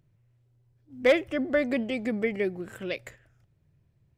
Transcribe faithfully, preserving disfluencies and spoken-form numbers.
Big, big, big, big, click.